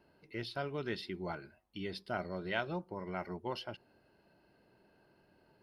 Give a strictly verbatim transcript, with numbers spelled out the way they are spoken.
Es algo desigual y está rodeado por la rugosa superficie.